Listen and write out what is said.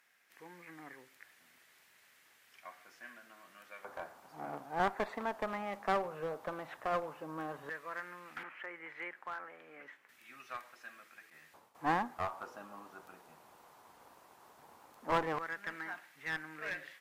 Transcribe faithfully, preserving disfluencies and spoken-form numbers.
Pomos na ruta. A alfacema não, não usava cá? A alfacema também é cá, usa, também se cá usa, mas agora não, não sei dizer qual é este. E usa a alfacema para quê? Hã? A alfacema usa para quê? Olha, agora também já não me lembro.